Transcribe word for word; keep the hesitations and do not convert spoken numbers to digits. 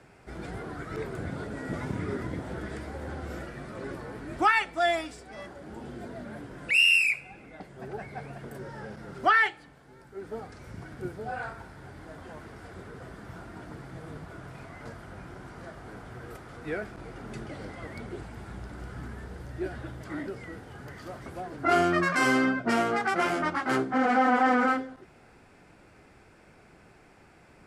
Quiet, please! Quiet! Who's that? Who's that? Yeah? Yeah.